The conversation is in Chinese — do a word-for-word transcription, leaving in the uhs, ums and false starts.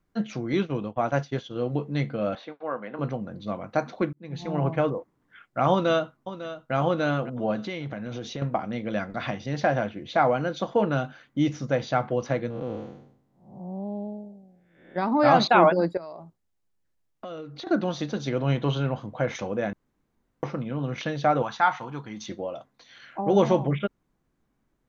那煮一煮的话，它其实味那个腥味儿没那么重的，你知道吧？它会那个腥味儿会飘哦，走。然后呢，然后呢，然后呢，我建议反正是先把那个两个海鲜下下去，下完了之后呢，依次再下菠菜跟，哦，然后然后要煮下完多久？呃这个东西这几个东西都是那种很快熟的呀。如果说你用的是生虾的话，虾熟就可以起锅了。如果说不哦，是。